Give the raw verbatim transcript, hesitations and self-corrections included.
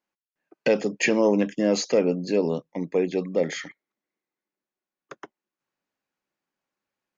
Этот чиновник не оставит дела, он пойдет дальше.